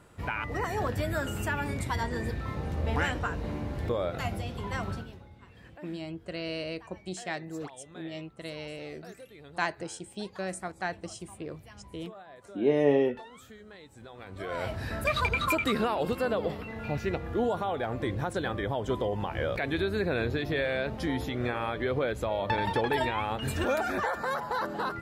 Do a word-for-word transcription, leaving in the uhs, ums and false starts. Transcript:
打。我想，因为我今天真的下半身穿搭真的是没办法，对，戴这一顶，但我先给你们看。Mentre copii și adulți, mentre tată și fiică sau tată și fiu, știi? 耶！东区妹子那种感觉，这顶很好。我说真的，我好新哦。如果还有两顶，它剩两顶的话，我就都买了。感觉就是可能是一些巨星啊，约会的时候，可能九令啊。